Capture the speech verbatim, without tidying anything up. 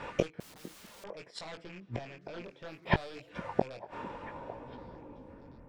It was more exciting than an overturned code or a